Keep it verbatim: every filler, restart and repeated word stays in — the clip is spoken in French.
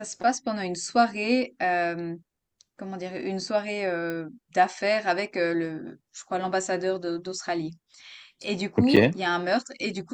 Ça se passe pendant une soirée, euh, comment dire, une soirée euh, d'affaires avec euh, le, je crois, l'ambassadeur de- d'Australie. Et du coup, Ok. il y a un meurtre et du coup,